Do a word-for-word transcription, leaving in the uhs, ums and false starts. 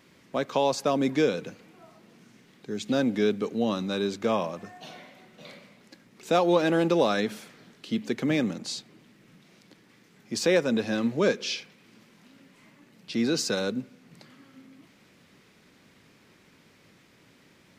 Why callest thou me good? There is none good but one, that is God. If thou wilt enter into life, keep the commandments. He saith unto him, Which? Jesus said,